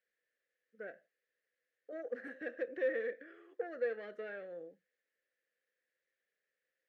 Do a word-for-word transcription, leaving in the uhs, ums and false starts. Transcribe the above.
네. 어 네. 어 네 맞아요.